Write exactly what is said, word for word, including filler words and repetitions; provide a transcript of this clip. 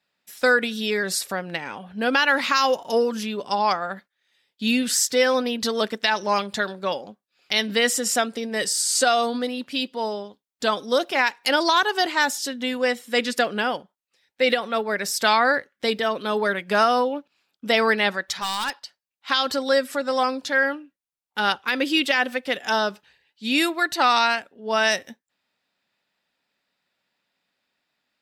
thirty years from now. No matter how old you are, you still need to look at that long-term goal. And this is something that so many people don't look at. And a lot of it has to do with they just don't know. They don't know where to start. They don't know where to go. They were never taught how to live for the long term. Uh, I'm a huge advocate of you were taught what